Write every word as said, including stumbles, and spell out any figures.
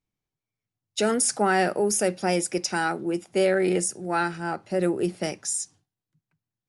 John Squire also plays guitar with various wah-wah pedal effects.